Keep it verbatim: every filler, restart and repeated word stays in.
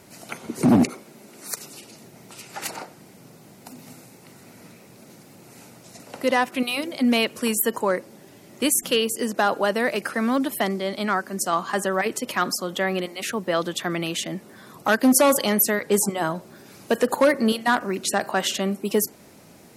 Good afternoon, and may it please the court. This case is about whether a criminal defendant in Arkansas has a right to counsel during an initial bail determination. Arkansas's answer is no, but the court need not reach that question because